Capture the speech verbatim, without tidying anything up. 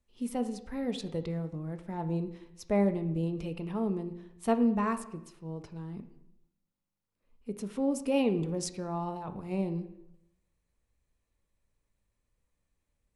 He says his prayers to the dear Lord for having spared him being taken home and seven baskets full tonight. It's a fool's game to risk your all that way, and